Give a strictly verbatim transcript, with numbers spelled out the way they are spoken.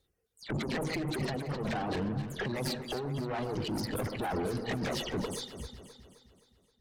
A protective botanical garden connects all varieties of flowers and vegetables.